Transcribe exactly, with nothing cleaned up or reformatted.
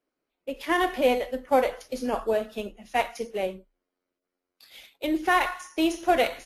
It can appear that the product is not working effectively. In fact, these products